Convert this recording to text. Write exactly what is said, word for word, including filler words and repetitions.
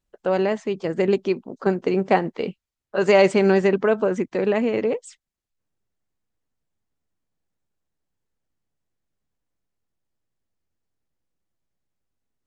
todas las fichas del equipo contrincante. O sea, ese no es el propósito del ajedrez.